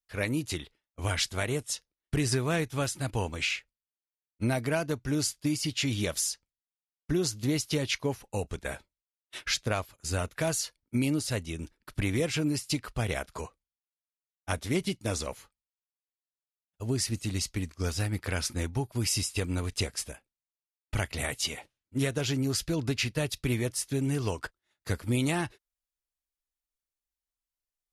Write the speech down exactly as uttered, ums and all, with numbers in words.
Хранитель, ваш Творец, призывает вас на помощь. Награда плюс тысяча евс, плюс двести очков опыта. Штраф за отказ минус один к приверженности к порядку. Ответить на зов? Высветились перед глазами красные буквы системного текста. Проклятие! Я даже не успел дочитать приветственный лог, как меня